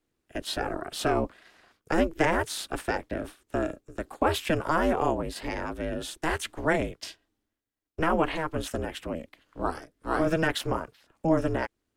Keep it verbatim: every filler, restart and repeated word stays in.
et cetera. So I think that's effective. The, the question I always have is, that's great. Now what happens the next week? Right, right. Or the next month? Or the next...